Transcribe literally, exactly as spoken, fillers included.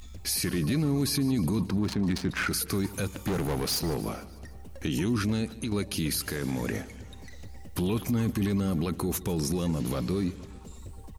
Середина осени, год восемьдесят шестой от первого слова. Южно-Илокийское море. Плотная пелена облаков ползла над водой,